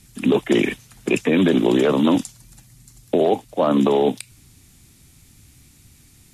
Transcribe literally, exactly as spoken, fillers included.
lo que pretende el gobierno, o cuando